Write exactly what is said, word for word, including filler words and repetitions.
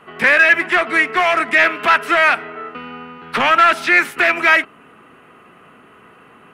テレビ局イコール原発、このシステムが